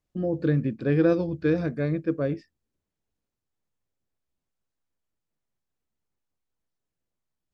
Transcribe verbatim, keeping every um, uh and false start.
Como treinta y tres grados ustedes acá en este país.